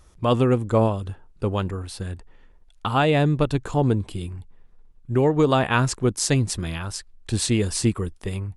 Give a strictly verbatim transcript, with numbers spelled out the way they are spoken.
"Mother of God," the wanderer said, "I am but a common king, nor will I ask what saints may ask, to see a secret thing.